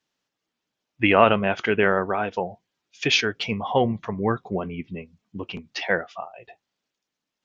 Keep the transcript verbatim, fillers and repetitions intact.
The autumn after their arrival, Fisher came home from work one evening looking terrified.